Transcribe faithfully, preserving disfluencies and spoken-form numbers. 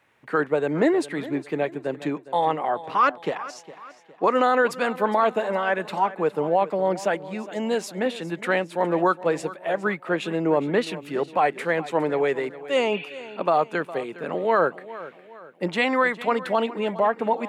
encouraged by the ministries we've connected them to on our podcast. What an honor it's been for Martha and I to talk with and walk alongside you in this mission to transform the workplace of every Christian into a mission field by transforming the way they think about their faith and work. In January of twenty twenty, we embarked on what we